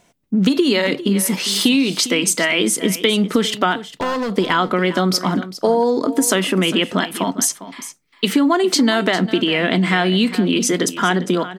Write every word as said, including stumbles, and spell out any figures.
Video is huge these days. It's being pushed by all of the algorithms on all of the social media platforms. If you're wanting to know about video and how you can use it as part of your